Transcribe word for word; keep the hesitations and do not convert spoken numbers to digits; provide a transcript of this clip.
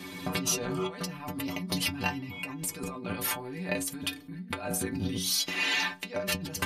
Heute haben wir endlich mal eine ganz besondere Folge. Es wird übersinnlich. Wir öffnen das